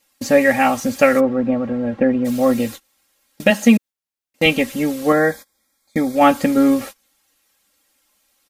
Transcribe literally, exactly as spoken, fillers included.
sell your house and start over again with another thirty year mortgage. The best thing I think if you were to want to move